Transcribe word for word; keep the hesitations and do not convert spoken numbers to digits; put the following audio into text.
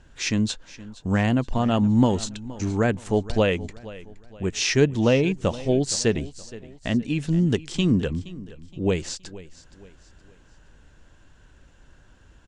ran upon a most dreadful plague, which should lay the whole city, and even the kingdom, waste.